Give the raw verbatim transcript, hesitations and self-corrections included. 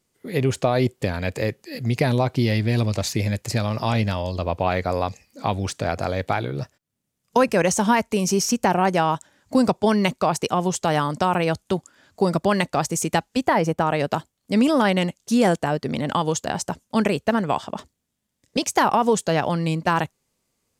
edustaa itseään, että, että mikään laki ei velvoita siihen, että siellä on aina oltava paikalla avustaja tällä epäilyllä. Oikeudessa haettiin siis sitä rajaa, kuinka ponnekkaasti avustajaa on tarjottu, kuinka ponnekkaasti sitä pitäisi tarjota ja millainen kieltäytyminen avustajasta on riittävän vahva. Miksi tämä avustaja on niin tärkeä?